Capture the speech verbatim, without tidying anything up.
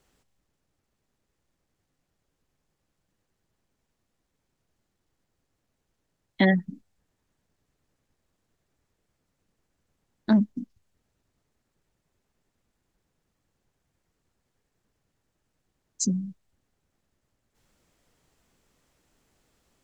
É. Hum. Sim.